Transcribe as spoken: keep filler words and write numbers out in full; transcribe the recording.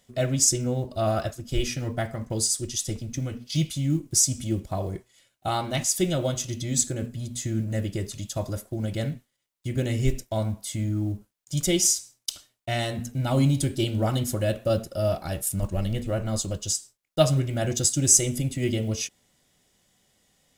every single uh, application or background process which is taking too much G P U, C P U power. Um, next thing I want you to do is going to be to navigate to the top left corner again. You're going to hit onto details, and now you need your game running for that, but uh, I'm not running it right now, so that just doesn't really matter. Just do the same thing to your game, which